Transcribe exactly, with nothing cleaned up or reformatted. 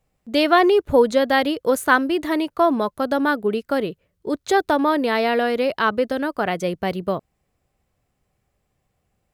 ଦେୱାନୀ ଫୌଜଦାରୀ ଓ ସାମ୍ବିଧାନିକ ମକଦ୍ଦମାଗୁଡ଼ିକରେ ଉଚ୍ଚତମ ନ୍ୟାୟାଳୟରେ ଆବେଦନ କରାଯାଇପାରିବ ।